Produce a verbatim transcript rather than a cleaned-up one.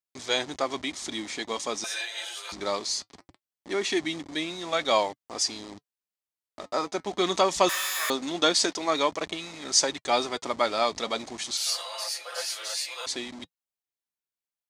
O inverno estava bem frio, chegou a fazer graus. E eu achei bem, bem legal, assim. Até porque eu não tava fazendo. Não deve ser tão legal pra quem sai de casa, vai trabalhar, eu trabalho em construção. Não sei.